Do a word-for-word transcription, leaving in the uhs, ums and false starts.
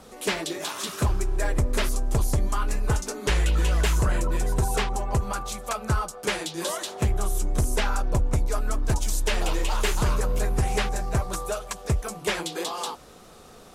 Candid, she call me daddy cause her pussy mine and I demand it. Friend it, it's over on my G five, now I bend this. Ain't no super side, but we all know that you stand it. The way I play the hand that I was dealt, you think I'm gambit.